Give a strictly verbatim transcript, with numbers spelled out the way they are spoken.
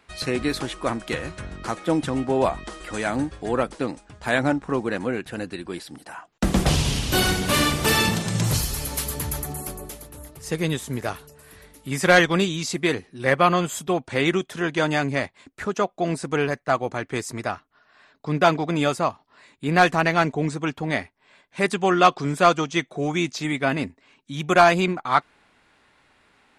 세계 소식과 함께 각종 정보와 교양, 오락 등 다양한 프로그램을 전해드리고 있습니다. 세계 뉴스입니다. 이스라엘군이 이십 일 레바논 수도 베이루트를 겨냥해 표적 공습을 했다고 발표했습니다. 군 당국은 이어서 이날 단행한 공습을 통해 헤즈볼라 군사조직 고위 지휘관인 이브라힘 악